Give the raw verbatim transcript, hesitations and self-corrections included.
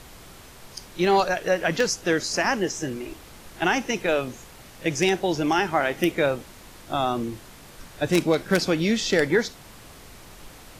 you know, I, I just, there's sadness in me. And I think of examples in my heart. I think of, um, I think what, Chris, what you shared, you're,